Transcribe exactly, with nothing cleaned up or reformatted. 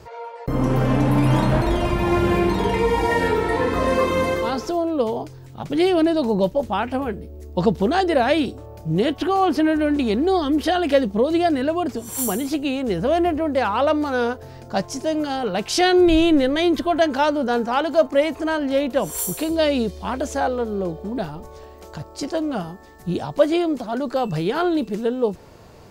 వాస్తవంలో అపజయం అనేది ఒక గొప్ప పాఠం అండి, ఒక పునాది రాయి. నేర్చుకోవాల్సినటువంటి ఎన్నో అంశాలకి అది ప్రోదిగా నిలబడుతుంది. మనిషికి నిజమైనటువంటి ఆలంబన ఖచ్చితంగా లక్ష్యాన్ని నిర్ణయించుకోవటం కాదు, దాని తాలూకా ప్రయత్నాలు చేయటం. ముఖ్యంగా ఈ పాఠశాలల్లో కూడా ఖచ్చితంగా ఈ అపజయం తాలూకా భయాల్ని పిల్లల్లో